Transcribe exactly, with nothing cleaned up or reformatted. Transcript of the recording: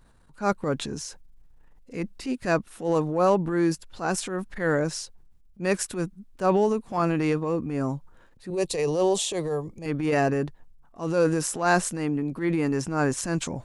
cockroaches. A teacup full of well-bruised plaster of Paris, mixed with double the quantity of oatmeal, to which a little sugar may be added, although this last named ingredient is not essential.